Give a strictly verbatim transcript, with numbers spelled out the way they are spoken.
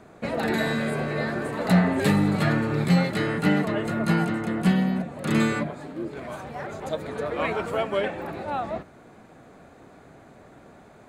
Tough guitar. On the tramway. Oh.